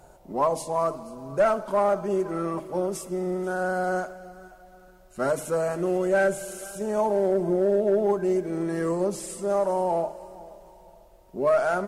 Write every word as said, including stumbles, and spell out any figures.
وصدق بالحسنى فسنيسره لليسرى وأما